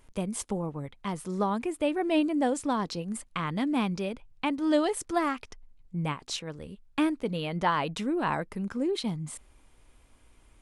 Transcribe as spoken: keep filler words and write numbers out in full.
Thenceforward, as long as they remained in those lodgings, Anna mended and Louis blacked. Naturally, Anthony and I drew our conclusions.